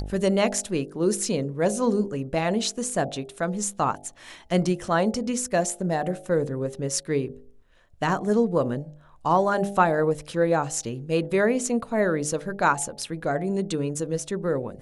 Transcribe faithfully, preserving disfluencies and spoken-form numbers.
For the next week, Lucien resolutely banished the subject from his thoughts and declined to discuss the matter further with Miss Greeb. That little woman, all on fire with curiosity, made various inquiries of her gossips regarding the doings of Mister Berwin.